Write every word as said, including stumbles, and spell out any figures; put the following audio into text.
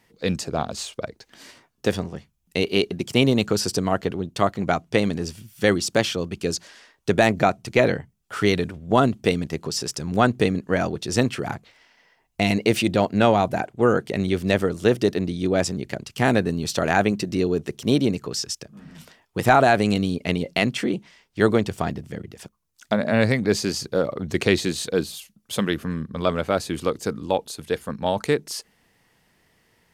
into that aspect. Definitely. It, it, the Canadian ecosystem market, when talking about payment, is very special because the bank got together, created one payment ecosystem, one payment rail, which is Interac. And if you don't know how that works and you've never lived it in the U S and you come to Canada and you start having to deal with the Canadian ecosystem, without having any any entry, you're going to find it very difficult. And, and I think this is uh, the case as, as somebody from eleven F S who's looked at lots of different markets.